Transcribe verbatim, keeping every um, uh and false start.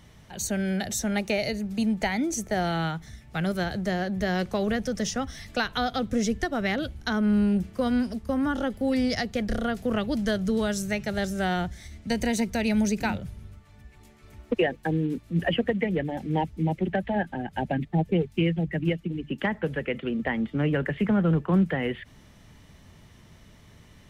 Són, són aquests vint anys de, bueno, de, de, de coure tot això. Clar, el, el projecte Babel, um, com, com es recull aquest recorregut de dues dècades de, de trajectòria musical? Mira, um, això que et deia m'ha portat a, a pensar què és el que havia significat tots aquests vint anys, no? I el que sí que m'adono compte és